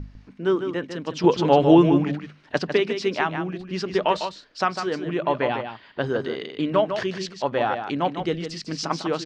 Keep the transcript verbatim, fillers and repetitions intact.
ned i den temperatur som overhovedet muligt. Altså begge ting er muligt, ligesom det også samtidig er muligt at være, hvad hedder det, enormt kritisk og være enormt idealistisk, men samtidig også